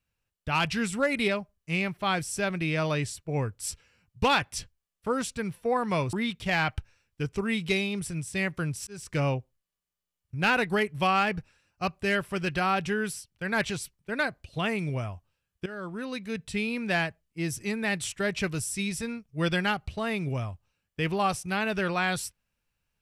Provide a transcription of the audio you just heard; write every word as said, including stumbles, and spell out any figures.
Dodgers Radio, A M five seventy L A Sports. But first and foremost, recap the three games in San Francisco. Not a great vibe up there for the Dodgers. They're not just they're not playing well. They're a really good team that is in that stretch of a season where they're not playing well. They've lost nine of their last